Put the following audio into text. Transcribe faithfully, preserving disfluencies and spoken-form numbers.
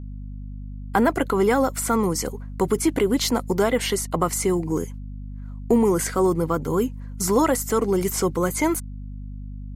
Она проковыляла в санузел, по пути привычно ударившись обо все углы. Умылась холодной водой, зло растерла лицо полотенцем